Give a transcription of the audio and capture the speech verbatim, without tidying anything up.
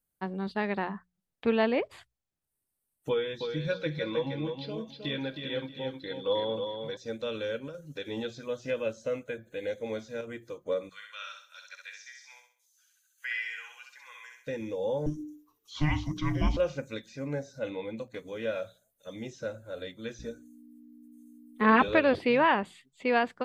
más nos agrada. ¿Tú la lees? Pues fíjate que no mucho, tiene tiempo que no me siento a leerla. De niño sí lo hacía bastante, tenía como ese hábito cuando iba al catecismo, pero últimamente no. Suelo escuchar más las reflexiones al momento que voy a, a misa, a la iglesia. Ah, pero sí vas, sí vas